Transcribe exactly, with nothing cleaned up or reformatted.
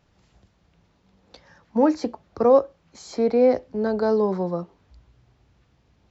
мультик про сиреноголового